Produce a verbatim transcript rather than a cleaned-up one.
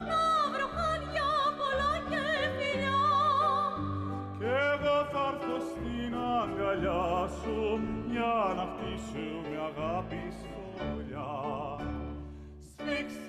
για να χτίσουμε αγάπη στολιά.